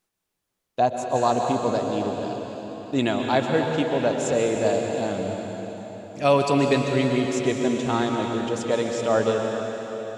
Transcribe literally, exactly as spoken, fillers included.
That's a lot of people that needed that. You know, I've heard people that say that, um, oh, it's only been three weeks, give them time, like they're just getting started.